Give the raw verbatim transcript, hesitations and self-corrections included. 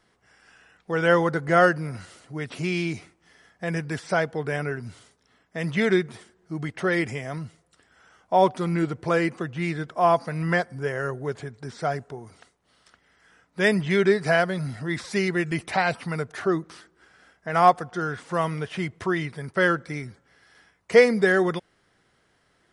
where there was a garden which he and his disciples entered. And Judas, who betrayed him, also knew the place, for Jesus often met there with his disciples. Then Judas, having received a detachment of troops and officers from the chief priests and Pharisees, came there with